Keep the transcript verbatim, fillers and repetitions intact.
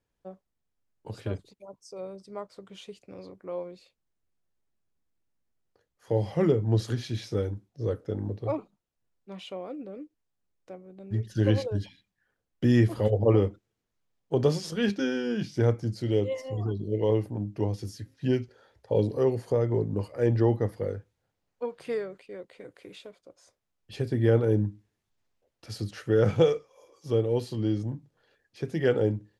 Ja. Ich Okay. glaube, die mag so, die mag so Geschichten, also glaube ich. Frau Holle muss richtig sein, sagt deine Mutter. Oh, na schau an, dann. Dann, dann nehme ich Liegt die sie Frau Holle. richtig. B, Frau Okay. Holle. Und das ist richtig. Sie hat dir zu der Yeah. zweitausend Euro geholfen und du hast jetzt die viertausend Euro Frage und noch einen Joker frei. Okay, okay, okay, okay, ich schaff das. Ich hätte gern ein, das wird schwer sein auszulesen. Ich hätte gern ein